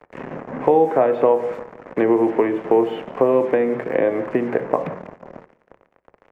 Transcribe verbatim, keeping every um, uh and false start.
all kinds of neighborhood police posts, Pearl Bank and Fintech Park.